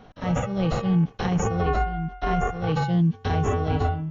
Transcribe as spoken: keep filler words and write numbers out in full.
Isolation, isolation, isolation, isolation.